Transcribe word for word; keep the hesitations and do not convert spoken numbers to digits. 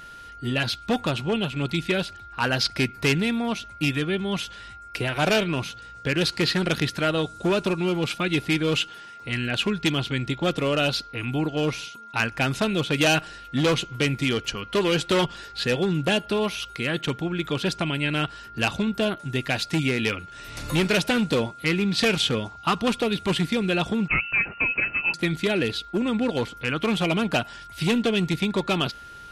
las pocas buenas noticias a las que tenemos y debemos que agarrarnos, pero es que se han registrado cuatro nuevos fallecidos en las últimas veinticuatro horas en Burgos, alcanzándose ya los veintiocho. Todo esto según datos que ha hecho públicos esta mañana la Junta de Castilla y León. Mientras tanto, el Imserso ha puesto a disposición de la Junta asistenciales, uno en Burgos, el otro en Salamanca, ciento veinticinco camas.